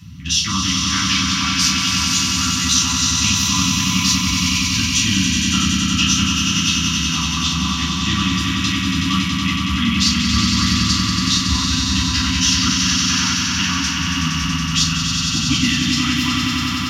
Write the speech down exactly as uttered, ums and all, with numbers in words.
Disturbing actions by the city council where they sought to defund the D C P to the tune of just over fifteen million dollars. Feeling as they were taking the money they had previously appropriated to the police department, and they were trying to strip that back down to the minimum four percent. What we did is I funded